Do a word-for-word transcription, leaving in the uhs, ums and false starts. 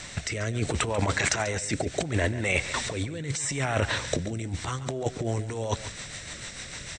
Matiang'i kutoa makataa ya siku kumi na nne kwa U N H C R kubuni mpango wa kuondoa